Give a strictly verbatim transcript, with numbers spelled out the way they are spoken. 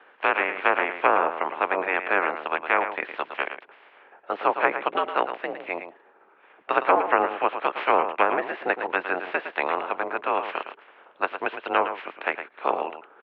very, very far from having the appearance of a gouty subject, and so Kate could not help thinking. But the conference was cut short by Missus Nickleby's insisting on having the door shut, lest Mister North should take cold.